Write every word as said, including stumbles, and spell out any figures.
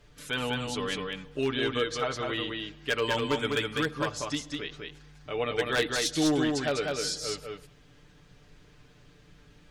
films or in, or in audiobooks, however we, we get along, get along with them, with them, they grip us deeply. deeply. Uh, one of the one great, great storytellers of, of